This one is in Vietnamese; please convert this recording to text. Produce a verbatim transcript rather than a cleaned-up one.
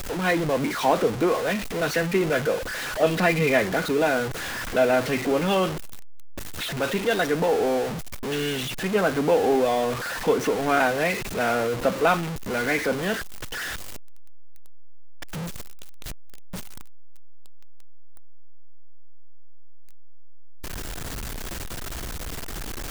cũng hay nhưng mà bị khó tưởng tượng ấy, nhưng mà xem phim là kiểu âm thanh hình ảnh các thứ là là là thấy cuốn hơn. Mà thích nhất là cái bộ um, thích nhất là cái bộ uh, Hội Phượng Hoàng ấy, là tập năm là gay cấn nhất.